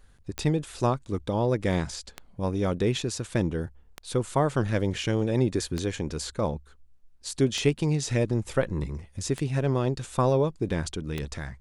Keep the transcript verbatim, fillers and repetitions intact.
The timid flock looked all aghast, while the audacious offender, so far from having shown any disposition to skulk, stood shaking his head and threatening, as if he had a mind to follow up the dastardly attack.